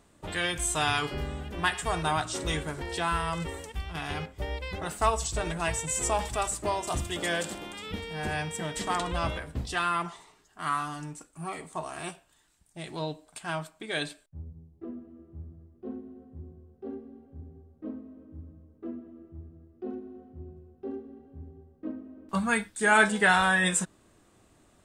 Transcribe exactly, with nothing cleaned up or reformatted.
Good, so I might try one now actually with a jam. Um, but the felt just look nice and soft, I suppose, that's pretty good. Um, so I'm going to try one now, a bit of jam, and hopefully it will kind of be good. Oh my god, you guys!